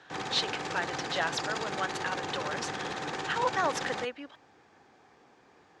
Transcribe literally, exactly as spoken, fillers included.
she confided to Jasper when once out of doors. How else could they be...